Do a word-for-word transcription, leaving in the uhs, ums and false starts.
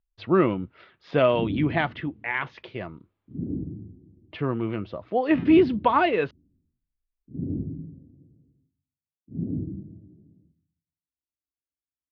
room, so you have to ask him to remove himself. Well, if he's biased,